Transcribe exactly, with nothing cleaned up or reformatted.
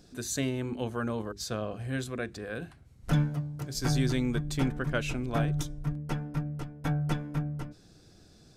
the same over and over. So here's what I did. This is using the tuned percussion light.